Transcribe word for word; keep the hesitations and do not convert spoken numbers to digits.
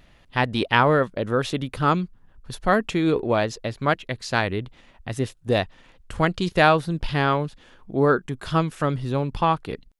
Had the hour of adversity come, Passepartout was as much excited as if the twenty thousand pounds were to come from his own pocket.